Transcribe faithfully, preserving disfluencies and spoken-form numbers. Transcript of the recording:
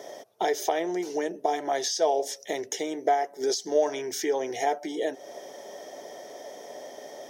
I finally went by myself and came back this morning feeling happy and